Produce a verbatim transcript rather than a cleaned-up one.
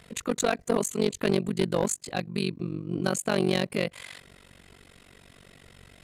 Čo ak toho slniečka nebude dosť, ak by nastali nejaké